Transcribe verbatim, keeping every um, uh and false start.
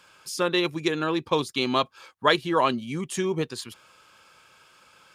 Sunday if we get an early post game up right here on YouTube. Hit the subscribe.